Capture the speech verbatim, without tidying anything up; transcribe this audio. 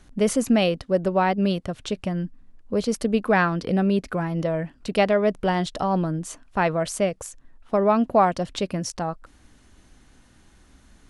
This is made with the white meat of chicken, which is to be ground in a meat grinder, together with blanched almonds, five or six, for one quart of chicken stock.